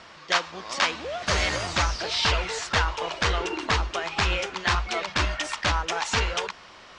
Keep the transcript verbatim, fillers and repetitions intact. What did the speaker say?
double take, planet rocker, showstopper, flow proper, head knocker, beat scholar, till